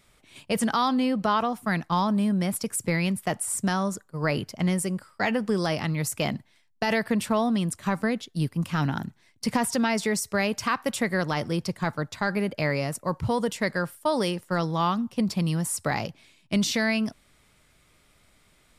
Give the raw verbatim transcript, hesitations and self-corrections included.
It's an all-new bottle for an all-new mist experience that smells great and is incredibly light on your skin. Better control means coverage you can count on. To customize your spray, tap the trigger lightly to cover targeted areas or pull the trigger fully for a long, continuous spray, ensuring